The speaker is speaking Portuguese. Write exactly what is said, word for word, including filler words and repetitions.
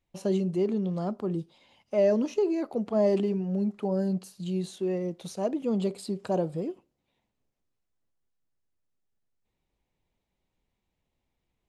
passagem dele no Napoli. É, eu não cheguei a acompanhar ele muito antes disso. É, tu sabe de onde é que esse cara veio?